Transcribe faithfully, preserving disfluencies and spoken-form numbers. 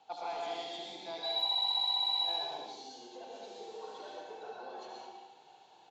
pra gente, né? É.